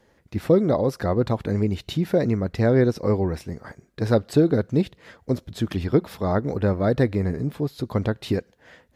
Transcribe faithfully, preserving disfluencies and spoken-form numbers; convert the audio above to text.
Die folgende Ausgabe taucht ein wenig tiefer in die Materie des Euro-Wrestling ein. Deshalb zögert nicht, uns bezüglich Rückfragen oder weitergehenden Infos zu kontaktieren.